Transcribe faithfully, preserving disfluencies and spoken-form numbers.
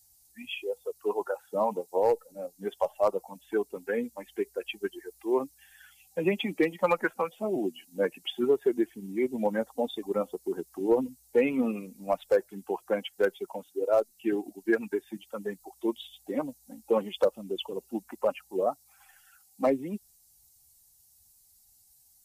existe essa prorrogação da volta, né? O mês passado aconteceu também, uma expectativa de retorno. A gente entende que é uma questão de saúde, né? Que precisa ser definido um momento com segurança para o retorno. Tem um, um aspecto importante que deve ser considerado, que o governo decide também por todo o sistema, né? Então a gente está falando da escola pública e particular, mas em